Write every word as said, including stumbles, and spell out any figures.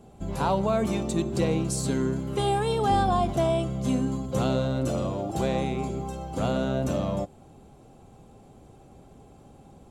How are you today, sir? Very well, I thank you. Run away, run away.